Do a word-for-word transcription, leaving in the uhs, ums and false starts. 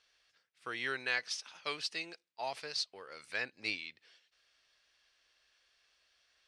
For your next hosting, office, or event need,